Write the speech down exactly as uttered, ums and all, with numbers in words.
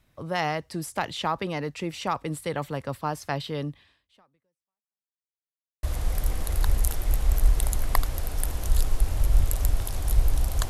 there to start shopping at a thrift shop instead of like a fast fashion shop.